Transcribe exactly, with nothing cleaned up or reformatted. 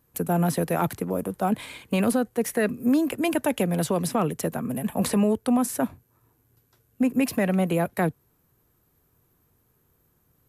Otetaan asioita ja aktivoidutaan. Niin osaatteko te, minkä, minkä takia meillä Suomessa vallitsee tämmöinen? Onko se muuttumassa? Mik, miksi meidän media käyttää?